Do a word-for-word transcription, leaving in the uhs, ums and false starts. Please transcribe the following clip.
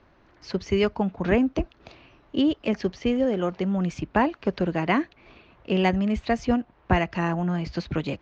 subsidio concurrente y el subsidio del orden municipal que otorgará la administración para cada uno de estos proyectos.